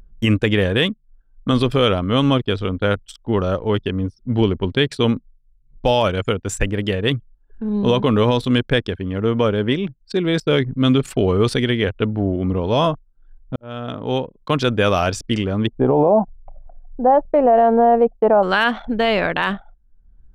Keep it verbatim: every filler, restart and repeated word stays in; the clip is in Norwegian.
integrering, men så fører de jo en markedsorientert skole og ikke minst boligpolitikk som bare fører til segregering. Mm. Og da kan du ha så mye pekefinger du bare vil, Sylvi Listhaug, men du får jo segregerte boområder, og kanskje det der spiller en viktig rolle da? Det spiller en viktig rolle, det gjør det.